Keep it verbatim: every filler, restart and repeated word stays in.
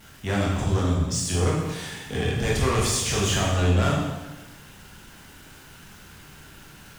yana kullanın istiyorum. E, petrol ofisi çalışanlarına